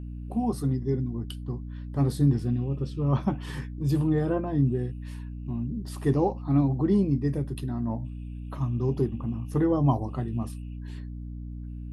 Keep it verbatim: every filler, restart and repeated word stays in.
コースに出るのがきっと楽しいんですよね。私は自分がやらないんで、うんですけど、あのグリーンに出た時のあの感動というのかな、それはまあ分かります。